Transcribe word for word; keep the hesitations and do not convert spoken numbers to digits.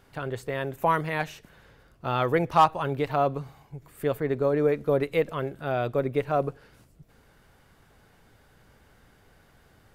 to understand farm hash. Uh, ring pop on GitHub. Feel free to go to it. Go to it on. Uh, go to GitHub.